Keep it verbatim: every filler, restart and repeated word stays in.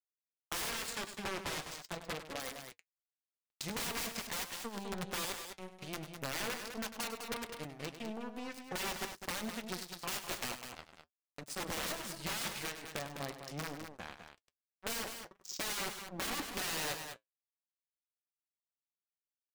I want to talk more about this topic, like, do I want to actually involve, be involved in the Hollywood and making movies, or is it fun to just talk about them? And so what has your journey been like dealing with that? Well, so with that,